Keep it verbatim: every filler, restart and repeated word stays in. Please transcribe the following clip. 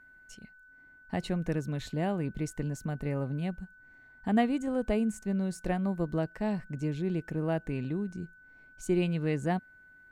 О чем ты размышляла и пристально смотрела в небо? Она видела таинственную страну в облаках, где жили крылатые люди, сиреневые замки,